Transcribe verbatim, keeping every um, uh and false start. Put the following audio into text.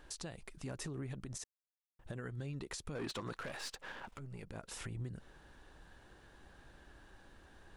mistake. The artillery had been and it remained exposed on the crest only about three minutes.